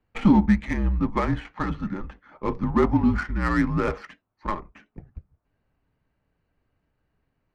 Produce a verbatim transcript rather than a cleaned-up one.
also became the vice president of the Revolutionary Left Front.